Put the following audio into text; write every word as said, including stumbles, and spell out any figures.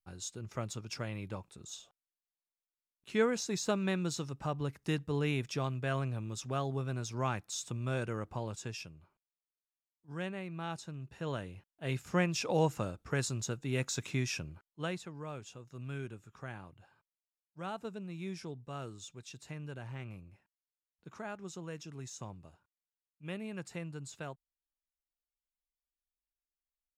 in front of the trainee doctors. Curiously, some members of the public did believe John Bellingham was well within his rights to murder a politician. René Martin Pillay, a French author present at the execution, later wrote of the mood of the crowd. Rather than the usual buzz which attended a hanging, the crowd was allegedly somber. Many in attendance felt